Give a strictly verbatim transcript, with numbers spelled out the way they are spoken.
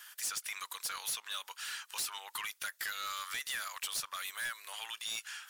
ty sa s tým dokonca osobne alebo v osobnom okolí tak vedia, o čom sa bavíme. Mnoho ľudí